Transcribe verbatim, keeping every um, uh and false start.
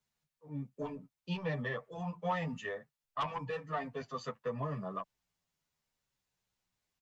un, un I M M, un O N G, am un deadline peste o săptămână la